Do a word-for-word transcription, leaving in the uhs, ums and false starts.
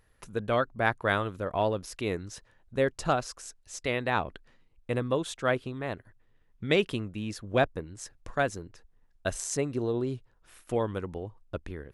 To the dark background of their olive skins, their tusks stand out in a most striking manner, making these weapons present a singularly formidable appearance.